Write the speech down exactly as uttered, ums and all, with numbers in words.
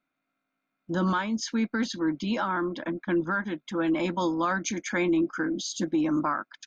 The minesweepers were de-armed and converted to enable larger training crews to be embarked.